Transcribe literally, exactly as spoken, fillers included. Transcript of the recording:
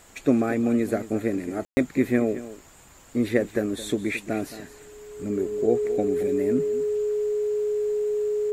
costumar imunizar com veneno. Há tempo que venho injetando substância no meu corpo como veneno.